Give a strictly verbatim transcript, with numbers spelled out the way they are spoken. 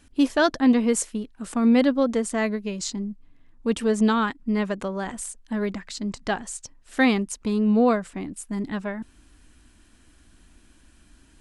He felt under his feet a formidable disaggregation, which was not, nevertheless, a reduction to dust, France being more France than ever.